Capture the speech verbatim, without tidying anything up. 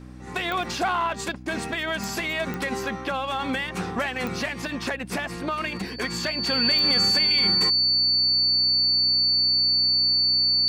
They were charged with conspiracy against the government. Ran in Jensen, traded testimony in exchange for leniency.